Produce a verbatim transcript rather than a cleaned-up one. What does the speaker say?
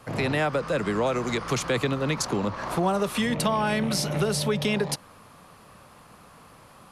There now, but that'll be right. It'll get pushed back in at the next corner. For one of the few times this weekend.